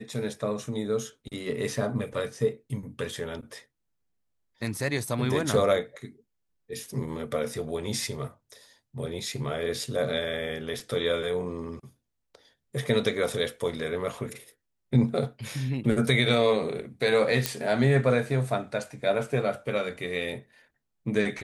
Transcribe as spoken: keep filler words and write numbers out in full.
hecho en Estados Unidos y esa me parece impresionante. En serio, está muy De hecho, buena. ahora que- es- me pareció buenísima, buenísima. Es la, eh, la historia de un... Es que no te quiero hacer spoiler, es mejor que... No, no te quiero... Pero es, a mí me pareció fantástica. Ahora estoy a la espera de que, de